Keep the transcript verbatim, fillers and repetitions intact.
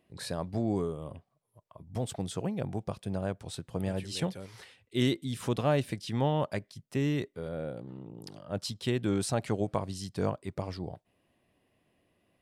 Donc c'est un beau, euh, un bon sponsoring, un beau partenariat pour cette première tu édition. M'étonnes. Et il faudra effectivement acquitter euh, un ticket de cinq euros par visiteur et par jour.